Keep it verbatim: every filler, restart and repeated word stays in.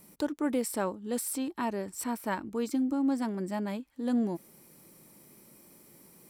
उत्तर प्रदेशआव लस्सि आरो छाछआ बयजोंबो मोजां मोनजानाय लोंमु।